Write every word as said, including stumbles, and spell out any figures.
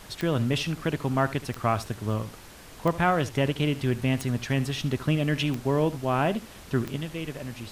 industrial and mission-critical markets across the globe. CorePower is dedicated to advancing the transition to clean energy worldwide through innovative energy